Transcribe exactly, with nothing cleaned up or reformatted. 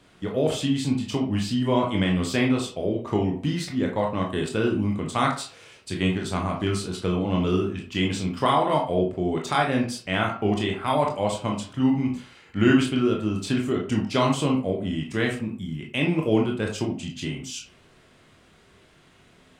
I off-season, de to receiver, Emmanuel Sanders og Cole Beasley, er godt nok stadig uden kontrakt. Til gengæld så har Bills skrevet under med Jamison Crowder, og på tight end er O J Howard også kommet til klubben. Løbespillet er blevet tilført Duke Johnson, og i draften i anden runde, der tog de James